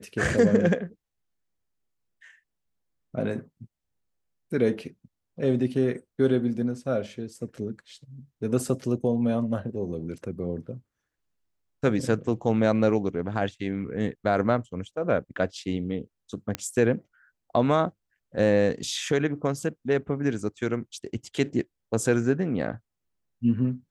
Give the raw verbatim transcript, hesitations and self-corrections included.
etiketlemem. Hani direkt evdeki görebildiğiniz her şey satılık işte. Ya da satılık olmayanlar da olabilir tabii orada. Tabii Ee, satılık olmayanlar olur ya. Ben her şeyimi vermem sonuçta da birkaç şeyimi tutmak isterim. Ama e, şöyle bir konseptle yapabiliriz. Atıyorum işte etiket basarız dedin ya. Hı hı.